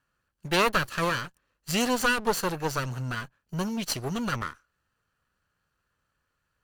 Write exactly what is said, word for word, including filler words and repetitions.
बे दाथाया जि रोजा बोसोर गोजाम होनना नों मिथिगौमोन नामा?